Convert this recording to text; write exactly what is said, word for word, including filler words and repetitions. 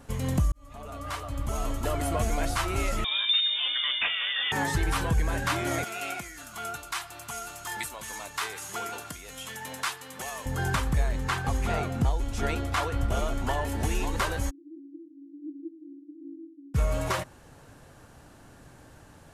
Don't be smoking my shit. She be smoking my dick. Be smoking my dick, boy, yo, bitch. Whoa. Okay, okay. More drink, oh it up, more weed.